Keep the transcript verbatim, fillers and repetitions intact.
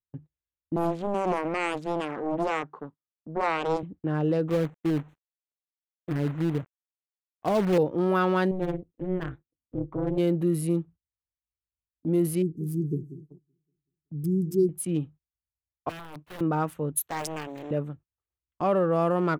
n'ezinụlọ Maazị na Oriakụ Buhari na Lagos Steeti, Nigeria. Ọ bụ nwa nwanne nna nke onye nduzi music video D J T ọrụ kemgbe afọ two thousand eleven. Ọ rụrụ ọrụ maka